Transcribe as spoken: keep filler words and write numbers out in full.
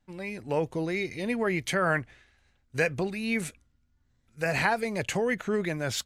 locally, anywhere you turn, that believe that having a Torrey Krug in this